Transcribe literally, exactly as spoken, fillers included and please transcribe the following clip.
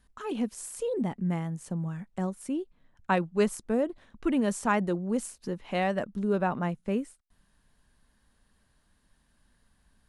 "I have seen that man somewhere, Elsie," I whispered, putting aside the wisps of hair that blew about my face.